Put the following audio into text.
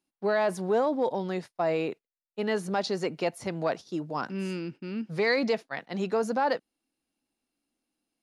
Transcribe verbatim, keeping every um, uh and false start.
Whereas Will will only fight in as much as it gets him what he wants. Mm-hmm. Very different. And he goes about it